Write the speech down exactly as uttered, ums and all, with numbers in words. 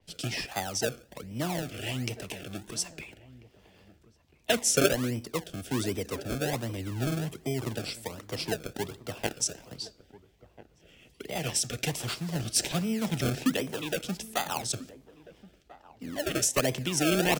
egy kis háza egy nagy, rengeteg erdő közepén. Egyszer, amint otthon főzégetett magában, egy nagy, ordas farkas lepepodott a házához. Ereszbe, kedves malackám, nagyon hideg van idekint, fázom. Nem eresztelek bizén, mert